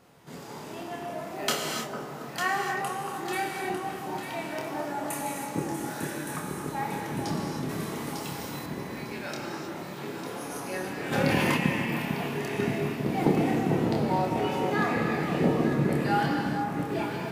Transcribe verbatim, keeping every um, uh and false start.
Done?